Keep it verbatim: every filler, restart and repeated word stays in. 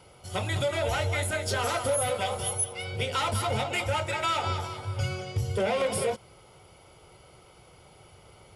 हमने दोनों भाई कैसे चाहत हो रहा बा कि आप सब हमने खातिर ना तो